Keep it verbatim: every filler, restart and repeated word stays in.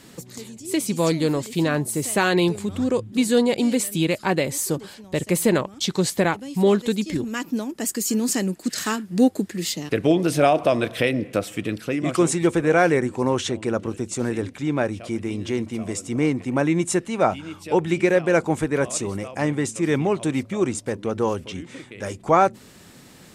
Se si vogliono finanze sane in futuro, bisogna investire adesso, perché se no ci costerà molto di più. Il Consiglio federale riconosce che la protezione del clima richiede ingenti investimenti, ma l'iniziativa obbligherebbe la Confederazione a investire molto di più rispetto ad oggi, dai quattro